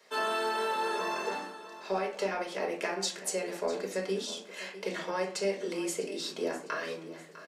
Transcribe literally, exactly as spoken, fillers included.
Heute habe ich eine ganz spezielle Folge für dich, denn heute lese ich dir ein